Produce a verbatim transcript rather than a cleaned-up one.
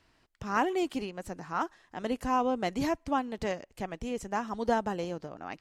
පාලනය කිරීම සඳහා ඇමරිකාව මැදිහත් වන්නට කැමැති. ඒ සඳහා හමුදා බලය යොදවනවා.